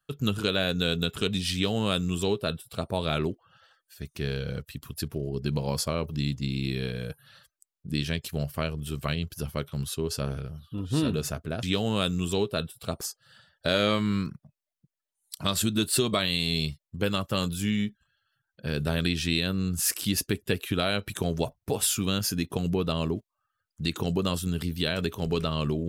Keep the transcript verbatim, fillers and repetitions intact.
toute notre, la, notre religion à nous autres a tout rapport à l'eau. Fait que, puis pour, pour des brasseurs, pour des, des, euh, des gens qui vont faire du vin, puis des affaires comme ça, ça, mm-hmm. ça a sa place. La religion à nous autres a tout rapport. Euh, ensuite de ça, ben, bien entendu, euh, dans les G N, ce qui est spectaculaire, puis qu'on voit pas souvent, c'est des combats dans l'eau. Des combats dans une rivière, des combats dans l'eau.